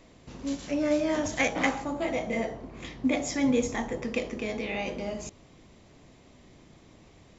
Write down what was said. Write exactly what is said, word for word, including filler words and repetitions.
Yeah, yes, I, I forgot that the that's when they started to get together, right? The